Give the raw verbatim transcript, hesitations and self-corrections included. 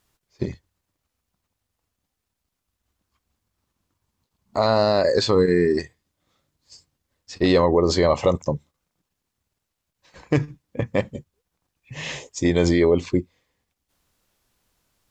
Sí. Ah, eso es. Sí, ya me acuerdo, se llama Frampton. Sí, no sé, igual fui.